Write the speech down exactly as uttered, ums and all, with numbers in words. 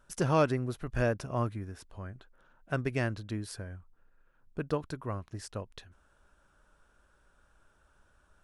Mister Harding was prepared to argue this point, and began to do so, but Doctor Grantley stopped him.